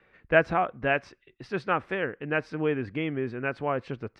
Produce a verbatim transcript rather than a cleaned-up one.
That's how. That's it's just not fair, and that's the way this game is, and that's why it's just a